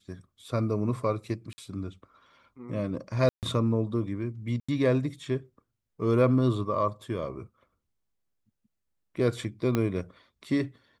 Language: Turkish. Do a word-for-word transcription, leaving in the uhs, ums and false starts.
Sen de bunu fark etmişsindir. Hı. Yani her insanın olduğu gibi bilgi geldikçe öğrenme hızı da artıyor abi. Gerçekten öyle. Ki